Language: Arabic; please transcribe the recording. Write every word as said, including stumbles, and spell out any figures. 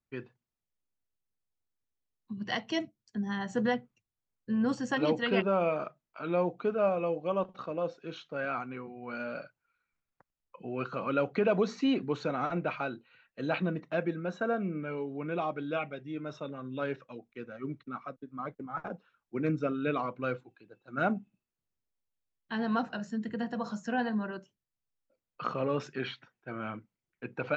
كده. متأكد؟ أنا هسيب لك نص ثانية لو تراجع. كده لو كده لو غلط خلاص قشطة يعني. و... وخ... ولو كده بصي بص انا عندي حل، اللي احنا نتقابل مثلا ونلعب اللعبة دي مثلا لايف او كده، يمكن احدد معاكي ميعاد وننزل نلعب لايف وكده. تمام أنا موافقة، بس أنت كده هتبقى خسران المرة دي. خلاص قشطة تمام اتفقنا.